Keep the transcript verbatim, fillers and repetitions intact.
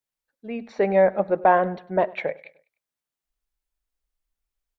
Lead singer of the band Metric.